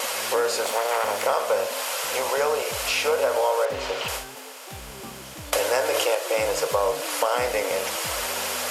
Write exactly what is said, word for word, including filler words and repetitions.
versus when you're incumbent, you really should have already. And then the campaign is about finding and